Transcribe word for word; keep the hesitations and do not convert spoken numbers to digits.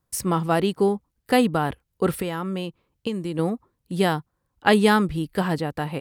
اس ماہواری کو کئی بار عرف عام میں ان دنوں یا ایام بھی کہا جاتا ہے ۔